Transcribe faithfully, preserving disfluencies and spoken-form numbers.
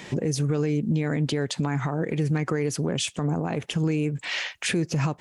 is really near and dear to my heart. It is my greatest wish for my life to leave truth to help